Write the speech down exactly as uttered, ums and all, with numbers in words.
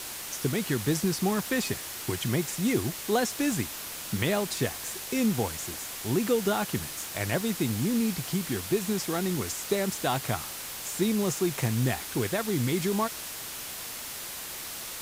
to make your business more efficient, which makes you less busy. Mail checks, invoices, legal documents, and everything you need to keep your business running with Stamps dot com. Seamlessly connect with every major market.